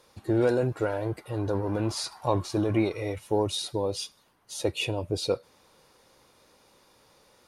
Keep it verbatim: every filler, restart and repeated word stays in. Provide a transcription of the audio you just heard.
Equivalent rank in the Women's Auxiliary Air Force was section officer.